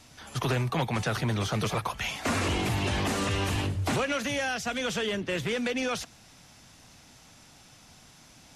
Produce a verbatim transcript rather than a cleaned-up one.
Escoltem com ha començat Jiménez Los Santos a la COPE. Buenos días, amigos oyentes. Bienvenidos